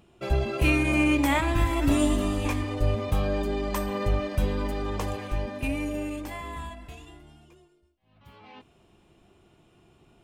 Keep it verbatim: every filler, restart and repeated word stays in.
Une amie. Une amie.